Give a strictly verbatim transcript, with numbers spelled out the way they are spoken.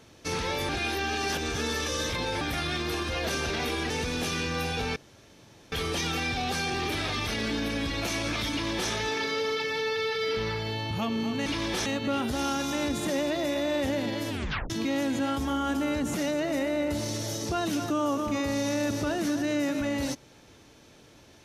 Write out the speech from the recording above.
हमने बहाने से के जमाने से पलकों के पर्दे में